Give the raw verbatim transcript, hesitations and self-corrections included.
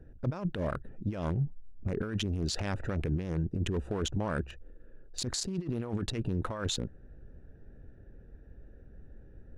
About dark, Young, by urging his half-drunken men into a forced march, succeeded in overtaking Carson.